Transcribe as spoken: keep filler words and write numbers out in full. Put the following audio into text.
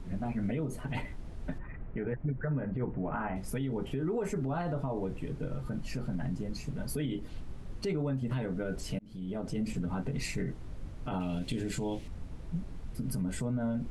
但是没有才，有的是根本就不爱。所以我觉得，如果是不爱的话，我觉得很是很难坚持的。所以这个问题它有个前提，要坚持的话得是，呃，就是说怎怎么说呢？